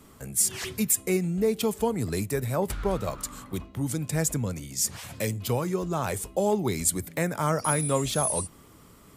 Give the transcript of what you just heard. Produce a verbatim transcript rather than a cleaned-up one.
It's a nature-formulated health product with proven testimonies. Enjoy your life always with N R I Nourisher Organic.